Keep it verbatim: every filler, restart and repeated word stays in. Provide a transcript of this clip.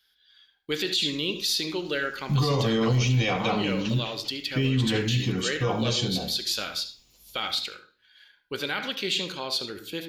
With its unique single-layer composite technology, Omnio allows detailers to achieve greater levels of success faster. With an application cost under fifty